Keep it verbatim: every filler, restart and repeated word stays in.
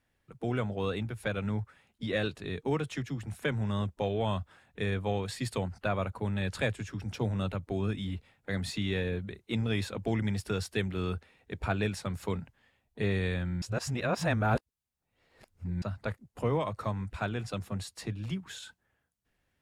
boligområder indbefatter nu i alt øh, otteogtyve tusind fem hundrede borgere, øh, hvor sidste år der var der kun øh, treogtyve tusind to hundrede, der boede i, hvad kan man sige, øh, Indenrigs- og Boligministeriet stemplede øh, parallelsamfund. Øh, så der er sådan, der sagde meget, der prøver at komme parallelsamfunds til livs.